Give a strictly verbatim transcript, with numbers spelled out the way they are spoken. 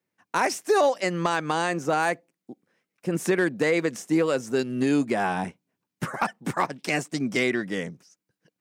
I still, in my mind's eye, consider David Steele as the new guy broadcasting Gator games.